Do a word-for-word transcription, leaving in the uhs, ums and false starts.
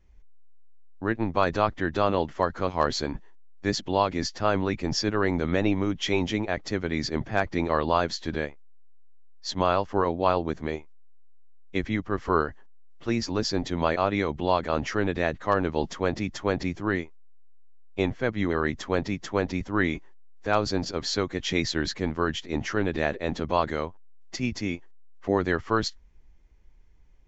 Written by Doctor Donald Farquharson, this blog is timely considering the many mood-changing activities impacting our lives today. Smile for a while with me. If you prefer, please listen to my audio blog on Trinidad Carnival twenty twenty-three. In February twenty twenty-three, thousands of soca chasers converged in Trinidad and Tobago, T T, for their first